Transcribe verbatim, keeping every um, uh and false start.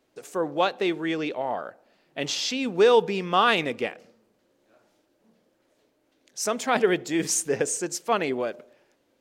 for what they really are. And she will be mine again. Some try to reduce this. It's funny what